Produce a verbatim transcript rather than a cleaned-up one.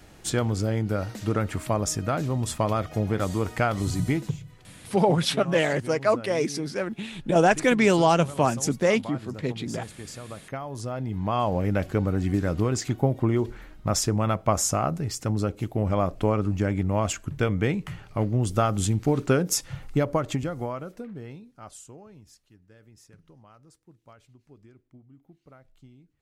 Temos ainda durante o Fala Cidade, vamos falar com o vereador Carlos Ibich. Forwards from there. It's like, okay, so seven. No, that's going to be a lot of fun. So thank you for pitching that. Especial da causa animal aí na Câmara de Vereadores, que concluiu na semana passada. Estamos aqui com o relatório do diagnóstico também, alguns dados importantes e a partir de agora também ações que devem ser tomadas por parte do poder público para que